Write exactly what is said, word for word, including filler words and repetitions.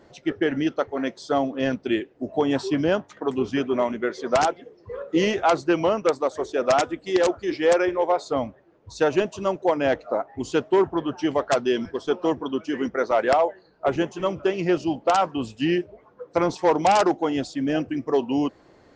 que permita a conexão entre o conhecimento produzido na universidade e as demandas da sociedade, que é o que gera a inovação. Se a gente não conecta o setor produtivo acadêmico, o setor produtivo empresarial, a gente não tem resultados de transformar o conhecimento em produto.